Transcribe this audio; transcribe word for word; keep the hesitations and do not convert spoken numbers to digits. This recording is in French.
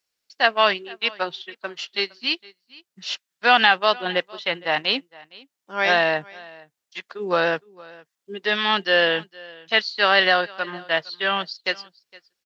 Juste avoir une idée parce que, comme je te dis, je peux en avoir dans les prochaines années. Ouais. Euh, du coup, euh, je me demande euh, quelles seraient les recommandations, quelles,